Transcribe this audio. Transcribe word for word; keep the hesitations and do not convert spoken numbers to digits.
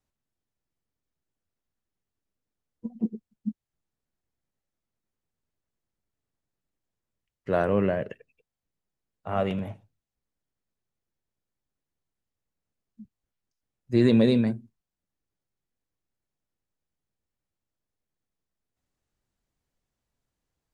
Claro, la... Ah, dime. Sí, dime, dime.